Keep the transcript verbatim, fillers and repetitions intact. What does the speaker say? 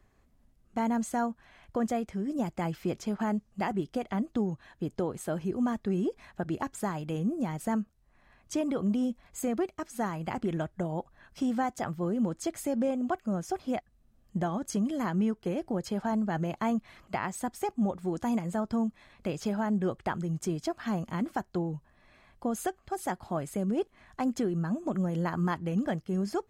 Ba năm sau, con trai thứ nhà tài phiệt Chê Hoan đã bị kết án tù vì tội sở hữu ma túy và bị áp giải đến nhà giam. Trên đường đi, xe buýt áp giải đã bị lật đổ khi va chạm với một chiếc xe ben bất ngờ xuất hiện. Đó chính là mưu kế của Chê Hoan và mẹ anh đã sắp xếp một vụ tai nạn giao thông để Chê Hoan được tạm đình chỉ chấp hành án phạt tù. Cố sức thoát ra khỏi xe buýt, anh chửi mắng một người lạ mặt đến gần cứu giúp